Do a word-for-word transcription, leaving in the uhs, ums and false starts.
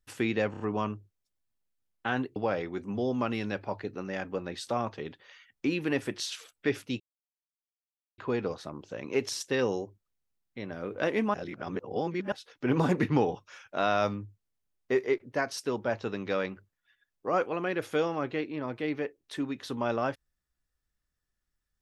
feed everyone, and away with more money in their pocket than they had when they started, even if it's fifty quid or something, it's still, you know, it might be more, but it might be more. Um, it, it, that's still better than going, right, well, I made a film. I gave, you know, I gave it two weeks of my life.